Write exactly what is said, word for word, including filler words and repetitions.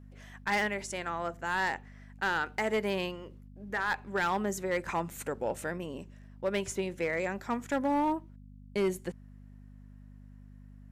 I understand all of that. Um, editing, that realm is very comfortable for me. What makes me very uncomfortable is the